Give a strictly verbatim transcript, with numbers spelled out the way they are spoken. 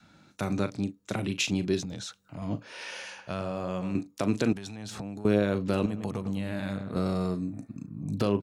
standardní tradiční biznis. No. Tam ten biznis funguje velmi podobně.